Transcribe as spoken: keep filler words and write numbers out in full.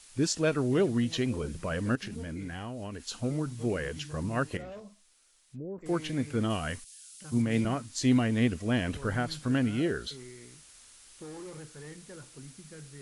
This letter will reach England by a merchantman now on its homeward voyage from Archangel. More fortunate than I, who may not see my native land perhaps for many years.